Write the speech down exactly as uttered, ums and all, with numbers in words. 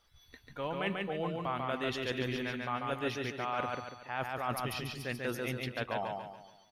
The government-owned Bangladesh Television and Bangladesh Bekar have transmission centers in Chittagong.